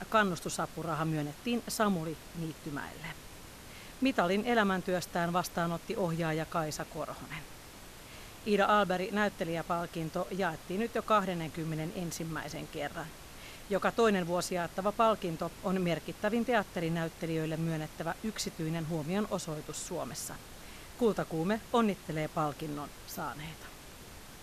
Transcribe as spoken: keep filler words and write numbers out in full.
kannustusapuraha myönnettiin Samuli Niittymäelle. Mitalin elämäntyöstään vastaanotti ohjaaja Kaisa Korhonen. Ida Ahlberg näyttelijäpalkinto jaettiin nyt jo kaksikymmentäyksi kerran. Joka toinen vuosi jaettava palkinto on merkittävin teatterinäyttelijöille myönnettävä yksityinen huomionosoitus Suomessa. Kultakuume onnittelee palkinnon saaneita.